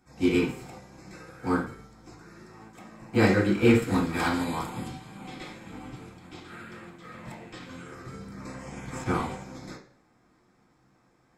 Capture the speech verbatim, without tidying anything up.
The eighth. Or, yeah, you're the eighth one that I'm unlocking. So,